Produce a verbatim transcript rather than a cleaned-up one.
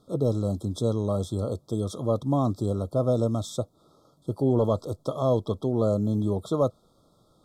edelleenkin sellaisia, että jos ovat maantiellä kävelemässä ja kuulevat, että auto tulee, niin juoksevat